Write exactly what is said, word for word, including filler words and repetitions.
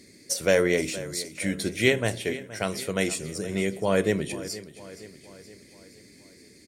variations due to geometric transformations in the acquired images.